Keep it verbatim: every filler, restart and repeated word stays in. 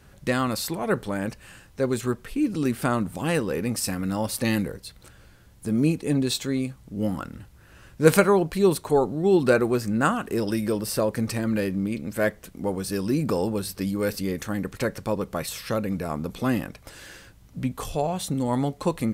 down a slaughter plant that was repeatedly found violating Salmonella standards. The meat industry won. The Federal Appeals Court ruled that it was not illegal to sell contaminated meat. In fact, what was illegal was the U S D A trying to protect the public by shutting down the plant. Because normal cooking